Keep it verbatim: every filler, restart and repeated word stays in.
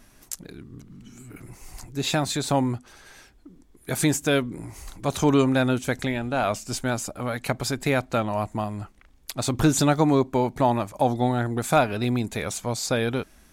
det känns ju som, ja, finns det, vad tror du om den utvecklingen där? Alltså det som är kapaciteten och att man, alltså priserna kommer upp och planen, avgångarna blir färre, det är min tes. Vad säger du?